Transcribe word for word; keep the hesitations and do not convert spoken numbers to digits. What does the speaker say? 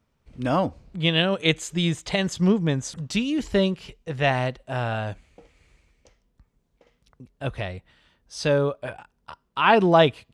No. You know, it's these tense movements. Do you think that, uh, okay, so uh, I like